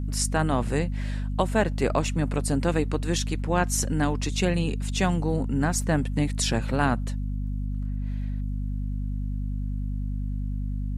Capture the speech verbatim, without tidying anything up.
stanowy oferty osiem procent podwyżki płac nauczycieli w ciągu następnych trzech lat.